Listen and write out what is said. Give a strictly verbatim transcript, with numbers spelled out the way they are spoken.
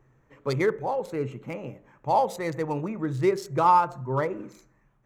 But here Paul says you can. Paul says that when we resist God's grace,